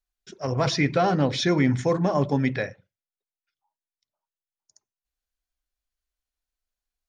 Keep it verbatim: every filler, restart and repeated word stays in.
el va citar en el seu informe al comitè.